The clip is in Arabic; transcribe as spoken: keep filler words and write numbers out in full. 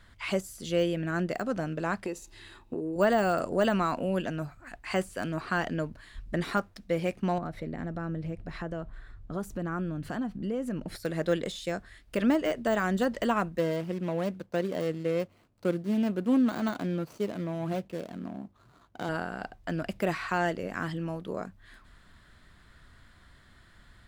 حس جاي من عندي أبدا، بالعكس، ولا ولا معقول أنه حس أنه أنه بنحط بهيك موقف اللي أنا بعمل هيك بحدا غصب عنهم. فأنا لازم أفصل هدول الأشياء كرمال أقدر عن جد ألعب بهالمواد بالطريقة اللي ترضيني، بدون ما أنا أنه تصير أنه هيك أنه آه أنه أكره حالي على هالموضوع.